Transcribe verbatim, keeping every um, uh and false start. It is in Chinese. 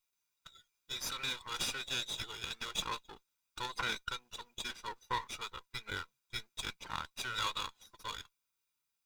以色列和世界几个研究小组都在跟踪接受放射的病人，并检查治疗的副作用。